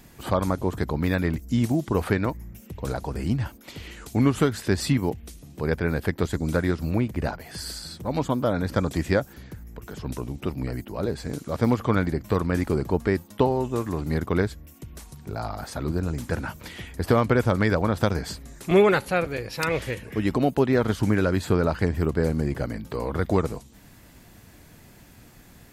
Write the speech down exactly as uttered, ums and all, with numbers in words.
fármacos que combinan el ibuprofeno con la codeína. Un uso excesivo podría tener efectos secundarios muy graves. Vamos a andar en esta noticia porque son productos muy habituales, ¿eh? Lo hacemos con el director médico de COPE todos los miércoles. La salud en la linterna. Esteban Pérez Almeida, buenas tardes. Muy buenas tardes, Ángel. Oye, ¿cómo podrías resumir el aviso de la Agencia Europea de Medicamentos? Recuerdo.